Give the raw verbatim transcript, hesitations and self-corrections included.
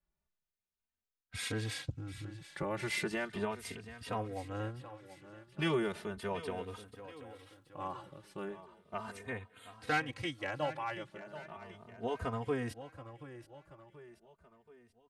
时嗯，主要是时间比较紧，像我们六月份就要交的啊，所以啊，对，虽然你可以延到八月份啊，我可能会，我可能会，我可能会，我可能会。